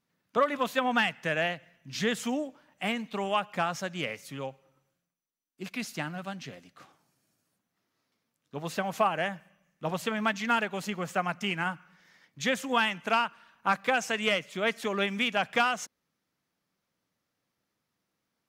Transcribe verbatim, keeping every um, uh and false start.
Però li possiamo mettere: Gesù entrò a casa di Ezio, il cristiano evangelico. Lo possiamo fare? Lo possiamo immaginare così questa mattina? Gesù entra a casa di Ezio, Ezio lo invita a casa.